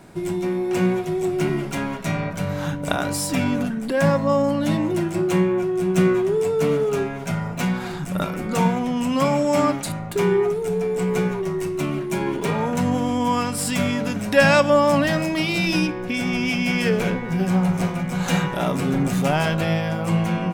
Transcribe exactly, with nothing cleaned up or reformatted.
I see the devil in you. I don't know what to do. Oh, I see the devil in me. Yeah. I've been fighting